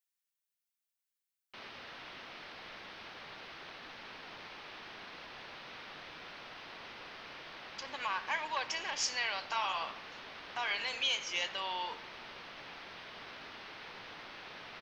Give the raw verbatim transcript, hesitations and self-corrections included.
真的吗？那如果真的是那种到到人类灭绝都